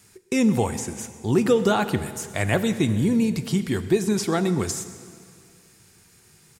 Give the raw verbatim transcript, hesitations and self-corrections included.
Invoices, legal documents, and everything you need to keep your business running with